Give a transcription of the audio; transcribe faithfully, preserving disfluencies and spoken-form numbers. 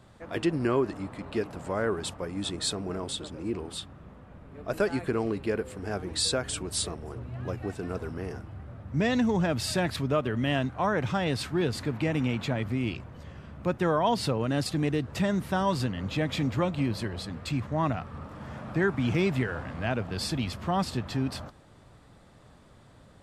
I didn't know that you could get the virus by using someone else's needles. I thought you could only get it from having sex with someone, like with another man. Men who have sex with other men are at highest risk of getting H I V. But there are also an estimated ten thousand injection drug users in Tijuana. Their behavior and that of the city's prostitutes